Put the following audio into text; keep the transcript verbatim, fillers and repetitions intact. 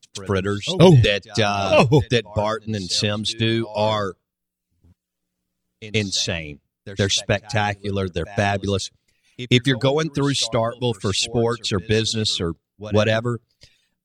fritters oh, that uh, oh. that Barton and Sims do are insane. They're spectacular. They're fabulous. If you're going through Starkville for sports or business or whatever,